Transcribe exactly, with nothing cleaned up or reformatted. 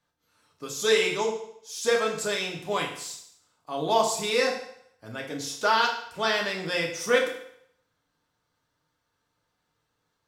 The Sea Eagle, seventeen points. A loss here, and they can start planning their trip